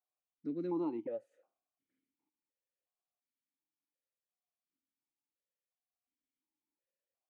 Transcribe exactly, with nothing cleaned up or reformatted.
どこでもドアで行けます。